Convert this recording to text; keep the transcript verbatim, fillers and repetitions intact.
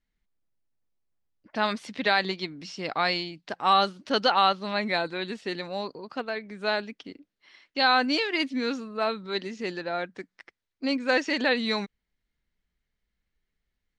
Tam spiralli gibi bir şey. Ay ta- ağız, tadı ağzıma geldi öyle söyleyeyim. O, o kadar güzeldi ki. Ya niye üretmiyorsunuz abi böyle şeyleri artık? Ne güzel şeyler yiyorum.